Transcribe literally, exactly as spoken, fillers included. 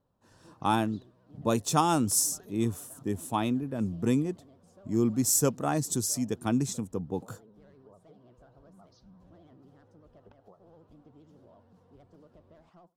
And by chance, if they find it and bring it, you will be surprised to see the condition of the book.